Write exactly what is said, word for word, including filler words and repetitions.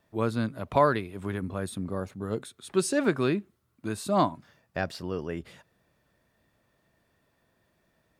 wasn't a party if we didn't play some Garth Brooks, specifically this song. Absolutely.